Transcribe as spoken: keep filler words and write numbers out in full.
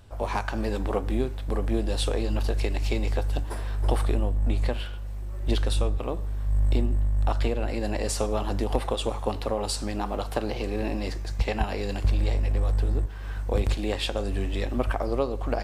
waxaa kamid ah burabiyod burabiyoodaas oo ay naftarkeena keeni karta qofka inuu dhiikar jirka soo galo in aqeeran ayadana ay sababaan hadii qofkaas wax control sameeyna ama dhakhtar la xiriirin inay keenaan ayadana kaliya inay dhibaatoodo oo ay kaliya shaqada joojiyaan marka cudurrada ku